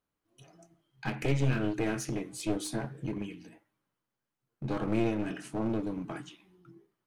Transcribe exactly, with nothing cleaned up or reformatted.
aquella aldea silenciosa y humilde, dormida en el fondo de un valle.